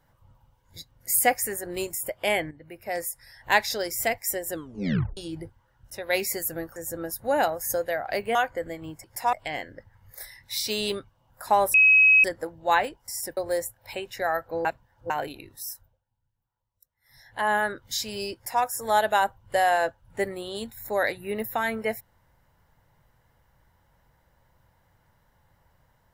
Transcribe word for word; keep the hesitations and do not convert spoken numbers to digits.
sexism needs to end, because actually sexism leads to racism and classism as well. So they're again talked and they need to talk end. She calls it the white supremacist patriarchal values. Um, she talks a lot about the the need for a unifying definition